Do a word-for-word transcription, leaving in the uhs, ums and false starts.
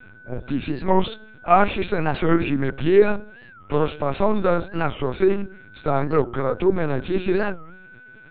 Anticismos άρχισε να θεωρήσει με πλοία, προσπαθώντας να σωθεί στα Αγγλοκρατούμενα κύθυρα